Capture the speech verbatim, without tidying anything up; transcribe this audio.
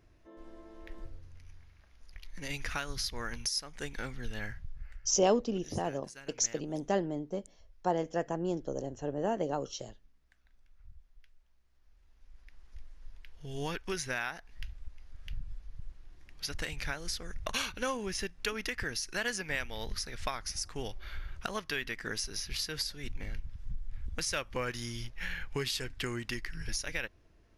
An ankylosaur and something over there. Se ha utilizado is that, is that experimentalmente para el tratamiento de la enfermedad de Gaucher. What was that? Was that the ankylosaur? Oh, no, it's a Doedicurus. That is a mammal. It looks like a fox. It's cool. I love Doedicuruses. They're so sweet, man. What's up, buddy? What's up, Doedicurus? I got it.